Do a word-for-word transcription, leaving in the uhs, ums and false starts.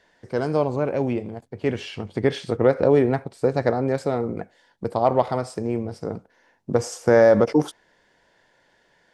الكلام ده وانا صغير قوي يعني، ما افتكرش ما افتكرش ذكريات قوي، لان انا كنت ساعتها كان عندي مثلا بتاع اربع خمس سنين مثلا. بس آه، بشوف